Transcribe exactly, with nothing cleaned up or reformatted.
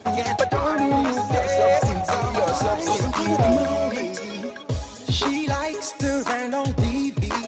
But don't lose yourself into the movie. She likes to rant on T V.